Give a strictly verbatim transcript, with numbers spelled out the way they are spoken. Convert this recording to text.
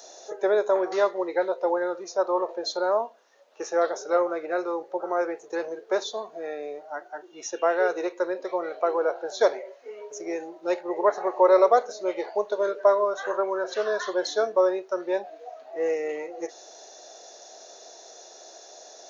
Efectivamente, estamos hoy día comunicando esta buena noticia a todos los pensionados, que se va a cancelar un aguinaldo de un poco más de veintitrés mil pesos eh, a, a, y se paga directamente con el pago de las pensiones. Así que no hay que preocuparse por cobrar la parte, sino que junto con el pago de sus remuneraciones, de su pensión, va a venir también eh,